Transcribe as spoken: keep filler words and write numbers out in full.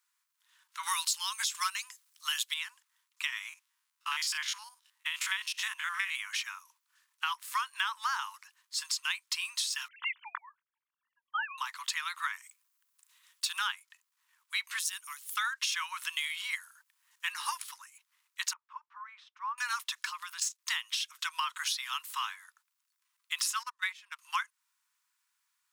The world's longest-running, lesbian, gay, bisexual, and transgender radio show. Out front and out loud since nineteen seventy-four. I'm Michael Taylor Gray. Tonight, we present our third show of the new year, and hopefully, it's a potpourri strong enough to cover the stench of democracy on fire. In celebration of Martin